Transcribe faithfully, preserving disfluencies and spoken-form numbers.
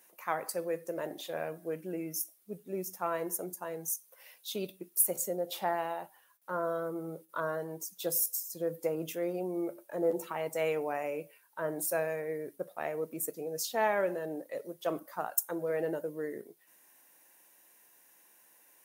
character with dementia would lose would lose time. Sometimes she'd sit in a chair um, and just sort of daydream an entire day away. And so the player would be sitting in this chair, and then it would jump cut, and we're in another room.